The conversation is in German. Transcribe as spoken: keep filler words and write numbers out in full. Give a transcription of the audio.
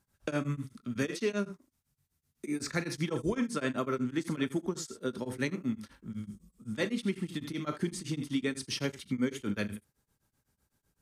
Ähm, welche, es kann jetzt wiederholend sein, aber dann will ich nochmal den Fokus äh, drauf lenken. Wenn ich mich mit dem Thema künstliche Intelligenz beschäftigen möchte und deine